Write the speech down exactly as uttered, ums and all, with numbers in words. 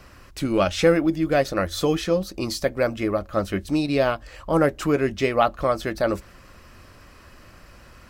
to uh, share it with you guys on our socials, Instagram, J-Rod Concerts Media, on our Twitter, J-Rod Concerts, and of